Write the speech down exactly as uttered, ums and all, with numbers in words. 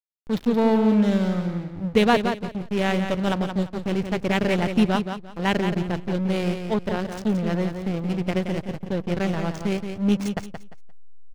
pues tuvo un uh, debate que existía en torno a la moción socialista que era relativa a la reubicación de otras unidades eh, militares del Ejército de Tierra en la base mixta.